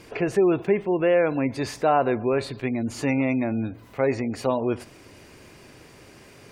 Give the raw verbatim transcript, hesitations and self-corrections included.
because there were people there, and we just started worshipping and singing and praising song with